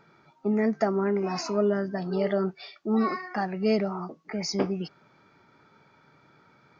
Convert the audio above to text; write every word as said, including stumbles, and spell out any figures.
En alta mar, las olas dañaron un carguero que se dirigía